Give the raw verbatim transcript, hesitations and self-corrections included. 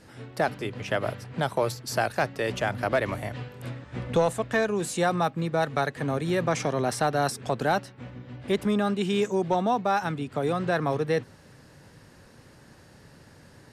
تقدیم می شود. نخست سرخط چند خبر مهم. توافق روسیه مبنی بر برکناری بشار الاسد از قدرت، اطمیناندهی اوباما به امریکایان در مورد